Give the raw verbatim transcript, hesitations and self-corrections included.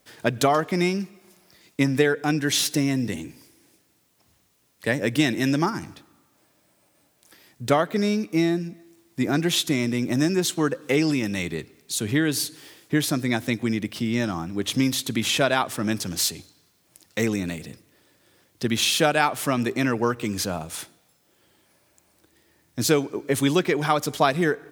a darkening in their understanding. Okay, again, in the mind. Darkening in the understanding, and then this word alienated. So here is, here's something I think we need to key in on, which means to be shut out from intimacy. Alienated. To be shut out from the inner workings of. And so if we look at how it's applied here,